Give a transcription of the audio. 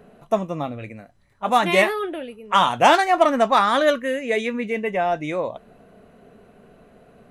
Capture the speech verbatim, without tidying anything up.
അത്തമത്തെന്നാണ് വിളിക്കുന്നത്. അപ്പൊ ആ അതാണ് ഞാൻ പറഞ്ഞത്. അപ്പൊ ആളുകൾക്ക് എം വിജയന്റെ ജാതിയോ